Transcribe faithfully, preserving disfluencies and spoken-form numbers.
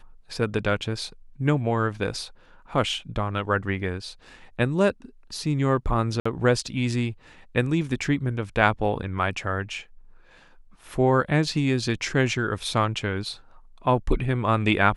said the Duchess. "No more of this. Hush, Donna Rodriguez, and let Signor Panza rest easy, and leave the treatment of Dapple in my charge. For as he is a treasure of Sancho's, I'll put him on the